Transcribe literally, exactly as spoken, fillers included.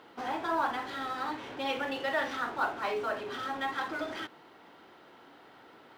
มาได้ตลอดนะคะยังไงวันนี้ก็เดินทางปลอดภัยสวัสดิภาพนะคะคุณลูกค้า